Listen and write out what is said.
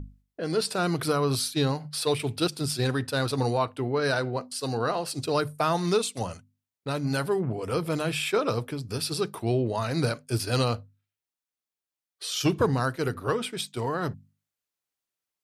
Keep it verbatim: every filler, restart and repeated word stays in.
And this time, because I was, you know, social distancing, every time someone walked away, I went somewhere else until I found this one. And I never would have, and I should have, because this is a cool wine that is in a supermarket, a grocery store.